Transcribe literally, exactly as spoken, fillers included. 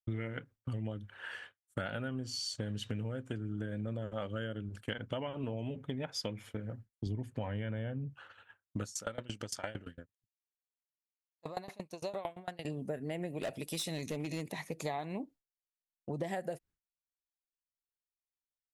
البرمجة. فأنا مش مش من هواة ال إن أنا أغيّر الك طبعًا هو ممكن يحصل في ظروف معيّنة يعني، بس أنا مش باسعى له يعني. طَب أنا في انتظار عمومًا البرنامج والapplication الجميل اللي أنت حكيت لي عنه، وده هدف